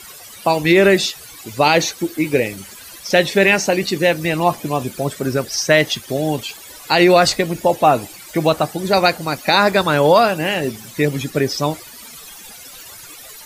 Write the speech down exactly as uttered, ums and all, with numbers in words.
Palmeiras, Vasco e Grêmio. Se a diferença ali tiver menor que nove pontos, por exemplo, sete pontos, aí eu acho que é muito palpável. Porque o Botafogo já vai com uma carga maior, né, em termos de pressão.